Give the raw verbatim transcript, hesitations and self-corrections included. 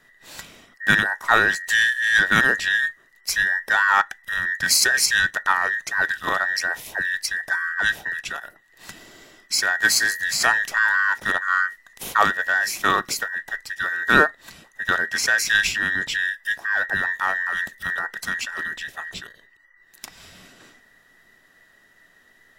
Because the energy to God in dissociate alterations of fleeting future. So this is the center of the all of the first folks that I put together. We got a dissociation energy along our potential energy function.